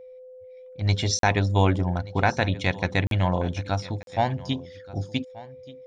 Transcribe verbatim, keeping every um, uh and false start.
È necessario svolgere un'accurata ricerca terminologica su fonti ufficiali